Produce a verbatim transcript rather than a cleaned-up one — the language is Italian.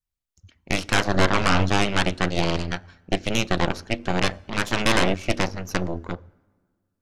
È il caso del romanzo Il marito di Elena, definito dallo scrittore una candela riuscita senza buco.